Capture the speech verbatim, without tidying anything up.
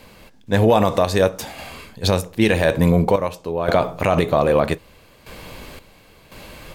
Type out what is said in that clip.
ne huonot asiat ja sellaiset virheet niin kuin korostuu aika radikaalillakin